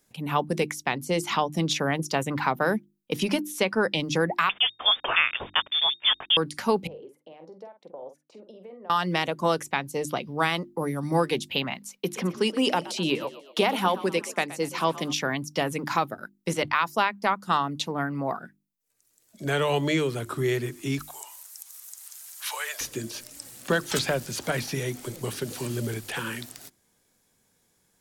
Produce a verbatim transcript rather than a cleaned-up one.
can help with expenses health insurance doesn't cover. If you get sick or injured, towards copays and deductibles to even non-medical expenses like rent or your mortgage payments. It's completely up to you. Get help with expenses health insurance doesn't cover. Visit aflac dot com to learn more. Not all meals are created equal. For instance, breakfast has the spicy egg McMuffin for a limited time.